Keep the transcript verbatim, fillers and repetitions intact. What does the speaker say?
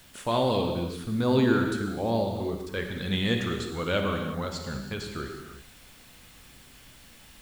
followed is familiar to all who have taken any interest whatever in Western history.